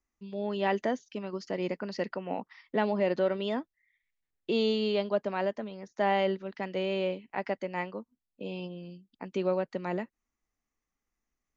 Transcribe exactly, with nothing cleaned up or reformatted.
muy altas que me gustaría ir a conocer, como la Mujer Dormida. Y en Guatemala también está el volcán de Acatenango, en Antigua Guatemala.